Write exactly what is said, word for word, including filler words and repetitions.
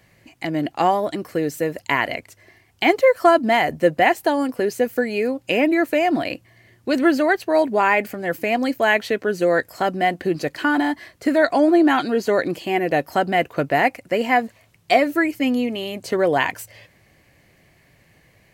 am an all-inclusive addict. Enter Club Med, the best all-inclusive for you and your family. With resorts worldwide, from their family flagship resort, Club Med Punta Cana, to their only mountain resort in Canada, Club Med Quebec, they have everything you need to relax.